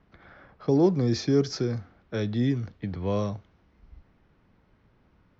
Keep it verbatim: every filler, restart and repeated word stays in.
холодное сердце один и два